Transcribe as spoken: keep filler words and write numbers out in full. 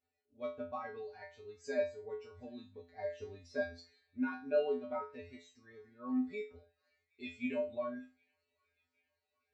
what the Bible actually says or what your holy book actually says. Not knowing about the history of your own people. If you don't learn